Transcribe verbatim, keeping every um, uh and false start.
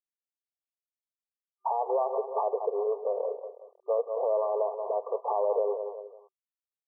Avion decided to move in North Carolina Metropolitan